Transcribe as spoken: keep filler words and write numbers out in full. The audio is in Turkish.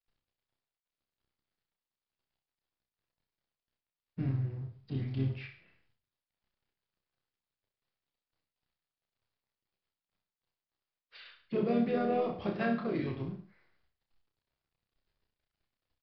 Hmm, ilginç. Ya ben bir ara paten kayıyordum.